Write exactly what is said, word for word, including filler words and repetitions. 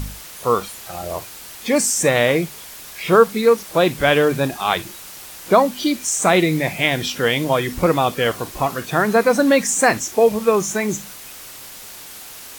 First, Kyle, just say, Sherfield's played better than Aiyuk. Don't keep citing the hamstring while you put him out there for punt returns. That doesn't make sense. Both of those things